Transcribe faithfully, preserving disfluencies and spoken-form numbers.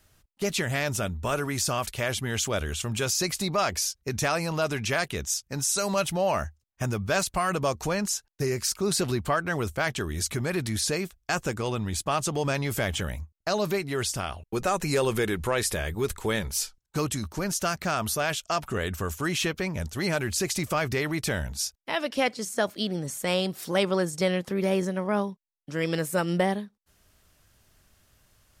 Get your hands on buttery soft cashmere sweaters from just sixty bucks, Italian leather jackets, and so much more. And the best part about Quince, they exclusively partner with factories committed to safe, ethical, and responsible manufacturing. Elevate your style without the elevated price tag with Quince. Go to quince.com slash upgrade for free shipping and three sixty-five day returns. Ever catch yourself eating the same flavorless dinner three days in a row? Dreaming of something better?